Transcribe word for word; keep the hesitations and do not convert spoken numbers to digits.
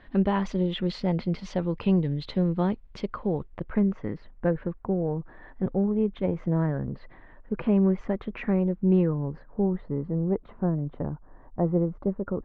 Ambassadors were sent into several kingdoms to invite to court the princes, both of Gaul and all the adjacent islands, who came with such a train of mules, horses, and rich furniture as it is difficult